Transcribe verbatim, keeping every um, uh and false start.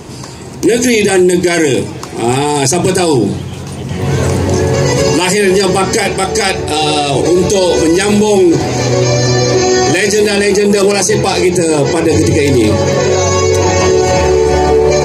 negeri dan negara. Ha, siapa tahu lahirnya bakat-bakat uh, untuk menyambung legenda-legenda bola sepak kita pada ketika ini.